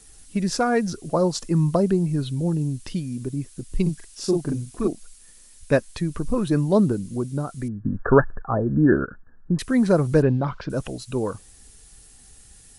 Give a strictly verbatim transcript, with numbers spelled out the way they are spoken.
He decides, whilst imbibing his morning tea beneath the pink silken quilt, that to propose in London would not be the correct idea. He springs out of bed and knocks at Ethel's door.